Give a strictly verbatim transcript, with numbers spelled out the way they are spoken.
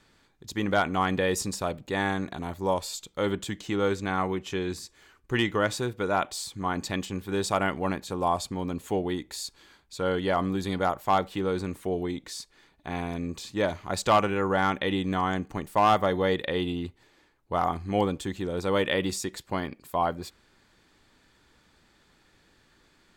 It's been about nine days since I began, and I've lost over two kilos now, which is pretty aggressive, but that's my intention for this. I don't want it to last more than four weeks. So yeah, I'm losing about five kilos in four weeks. And yeah, I started at around eighty-nine point five. I weighed eighty, wow, more than two kilos. I weighed eighty-six point five this